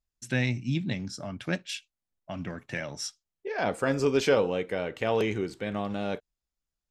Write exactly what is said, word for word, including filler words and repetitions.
Wednesday evenings on Twitch on Dork Tales. Yeah, friends of the show like uh, Kelly, who's been on a